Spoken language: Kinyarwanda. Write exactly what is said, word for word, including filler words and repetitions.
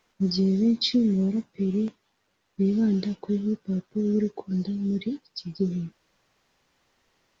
Mu gihe benshi mu baraperi bibanda kuri Hip Hop y'urukundo muri iki gihe